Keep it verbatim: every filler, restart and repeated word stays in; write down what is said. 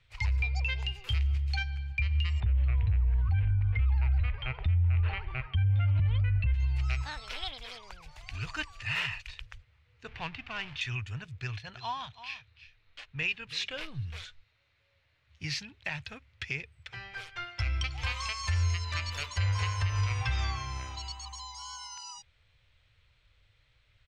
Look at that. The Pontipine children have built an arch made of stones. Isn't that a pip?